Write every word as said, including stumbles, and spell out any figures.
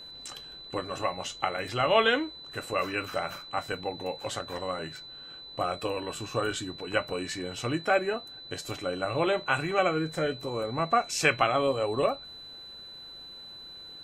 Pues nos vamos a la isla Golem, que fue abierta hace poco, ¿os acordáis? Para todos los usuarios y ya podéis ir en solitario. Esto es la isla Golem, arriba a la derecha de todo el mapa, separado de Auroa.